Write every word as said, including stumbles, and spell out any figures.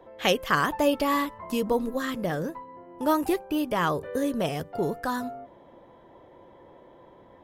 hãy thả tay ra như bông hoa nở, ngon giấc đi đào ơi mẹ của con.